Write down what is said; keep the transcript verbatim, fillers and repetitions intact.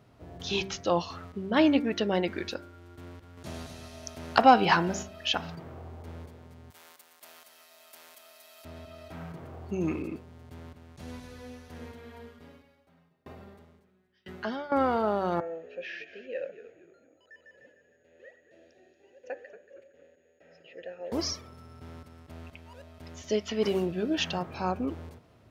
Geht doch. Meine Güte, meine Güte. Aber wir haben es geschafft. Hm. Ah, verstehe. Zack. Ich will da raus. Jetzt, jetzt wir den Wirbelstab haben,